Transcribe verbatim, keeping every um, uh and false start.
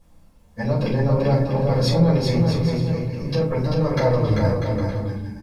En la telenovela, apareció una leyenda, interpretando a Carol.